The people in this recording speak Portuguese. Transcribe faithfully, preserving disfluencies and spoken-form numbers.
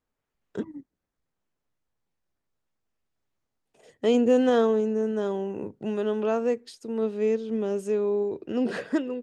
Ainda não, ainda não. O meu namorado é que costuma ver, mas eu nunca, nunca